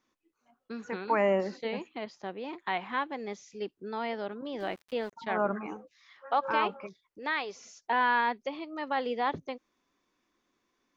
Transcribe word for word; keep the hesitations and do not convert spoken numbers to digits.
Se uh-huh. puede decir. Sí, está bien. I haven't slept. No he dormido. I feel tired. No okay. Ah, okay. Nice. Uh, déjenme validar. Tengo